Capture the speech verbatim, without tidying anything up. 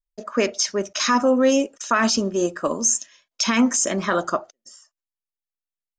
equipped with cavalry fighting vehicles, tanks and helicopters.